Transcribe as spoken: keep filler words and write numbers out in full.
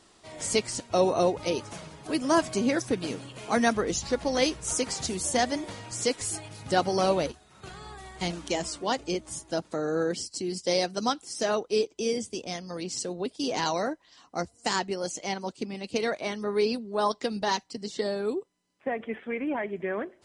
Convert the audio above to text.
six zero zero eight. We'd love to hear from you. Our number is eight eight eight, six two seven, six zero zero eight. And guess what? It's the first Tuesday of the month, so it is the Anne-Marie Sawicki Hour, our fabulous animal communicator. Anne-Marie, welcome back to the show. Thank you, sweetie. How you doing?